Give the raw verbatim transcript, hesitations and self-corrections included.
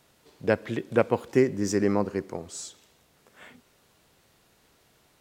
d'apporter des éléments de réponse.